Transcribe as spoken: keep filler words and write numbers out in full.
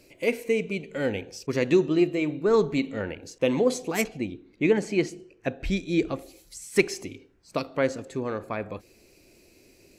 If they beat earnings, which I do believe they will beat earnings, then most likely you're going to see a, a P E of sixty, stock price of two hundred five bucks.